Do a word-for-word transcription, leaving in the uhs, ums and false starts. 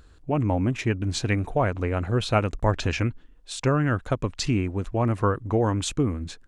One moment she had been sitting quietly on her side of the partition, stirring her cup of tea with one of her Gorham spoons.